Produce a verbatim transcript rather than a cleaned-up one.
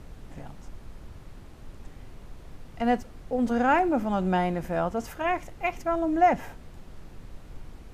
mijnenveld. En het ontruimen van het mijnenveld, dat vraagt echt wel om lef.